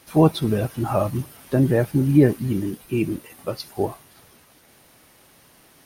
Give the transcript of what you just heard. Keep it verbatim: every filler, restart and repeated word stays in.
vorzuwerfen haben, dann werfen wir ihnen eben etwas vor.